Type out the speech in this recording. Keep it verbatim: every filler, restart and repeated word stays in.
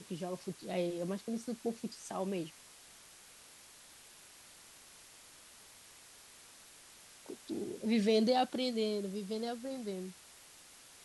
que joga fut... é mais conhecido por futsal mesmo. Vivendo e aprendendo, vivendo e aprendendo.